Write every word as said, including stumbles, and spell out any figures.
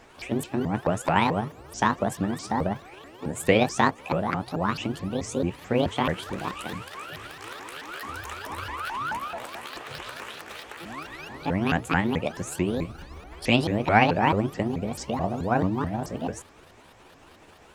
from Northwest Iowa, Southwest Minnesota, and the state of South Dakota out to Washington, D C free of charge through that train. During that time, we get to see changing the guard at Arlington to get to see all the war memorials it gives.